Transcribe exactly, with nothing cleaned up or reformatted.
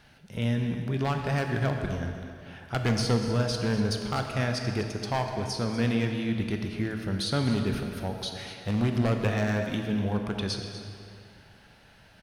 and we'd like to have your help again. I've been so blessed during this podcast to get to talk with so many of you, to get to hear from so many different folks, and we'd love to have even more participants.